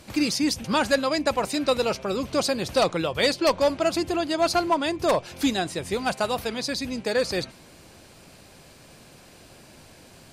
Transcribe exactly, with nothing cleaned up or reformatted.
Crisis, más del noventa por ciento de los productos en stock. ¿Lo ves? Lo compras y te lo llevas al momento. Financiación hasta doce meses sin intereses.